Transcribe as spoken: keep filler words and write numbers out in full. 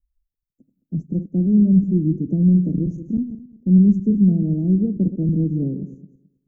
Es tractava d'un amfibi totalment terrestre que només tornava a l'aigua per pondre els ous.